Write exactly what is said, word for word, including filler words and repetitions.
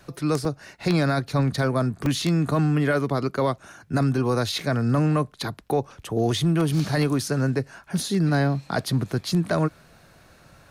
들러서 행여나 경찰관 불신 검문이라도 받을까봐 남들보다 시간을 넉넉 잡고 조심조심 다니고 있었는데 할 수 있나요? 아침부터 진땀을